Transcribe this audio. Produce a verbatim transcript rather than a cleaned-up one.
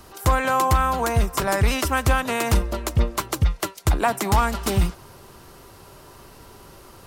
Follow one way till I reach my journey. I like the one K.